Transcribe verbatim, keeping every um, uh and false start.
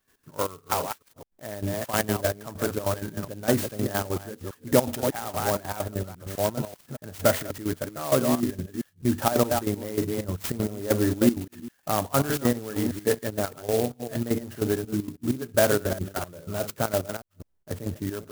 or, or and uh, finding that comfort zone. And, and the nice thing now is that you don't just have one avenue of performance, and especially too with technology and new titles being made, you know, seemingly every week. Um, understanding where you fit in that role and making sure that you leave it better than you found it. And that's kind of, I think, to your